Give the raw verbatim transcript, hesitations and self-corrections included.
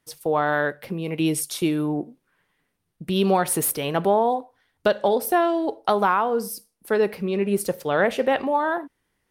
for communities to be more sustainable, but also allows for the communities to flourish a bit more.